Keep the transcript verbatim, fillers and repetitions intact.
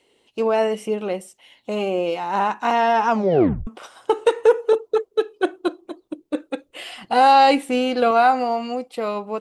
Y voy a decirles, eh, a a amo. Ay, sí, lo amo mucho,